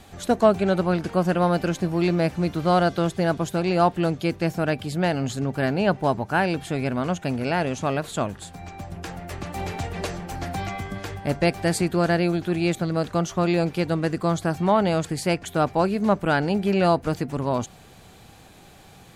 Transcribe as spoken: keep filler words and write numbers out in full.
Στο κόκκινο το πολιτικό θερμόμετρο στη Βουλή με αιχμή του δώρατος στην αποστολή όπλων και τεθωρακισμένων στην Ουκρανία που αποκάλυψε ο Γερμανός καγκελάριος Όλαφ Σόλτς. Επέκταση του ωραρίου λειτουργίας των δημοτικών σχολείων και των παιδικών σταθμών έως τις έξι το απόγευμα προανήγγειλε ο Πρωθυπουργός.